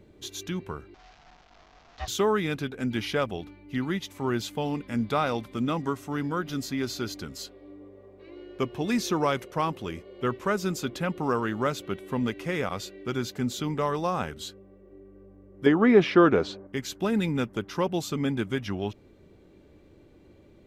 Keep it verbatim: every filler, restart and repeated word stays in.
stupor. Disoriented and disheveled, he reached for his phone and dialed the number for emergency assistance. The police arrived promptly, their presence a temporary respite from the chaos that has consumed our lives. They reassured us, explaining that the troublesome individual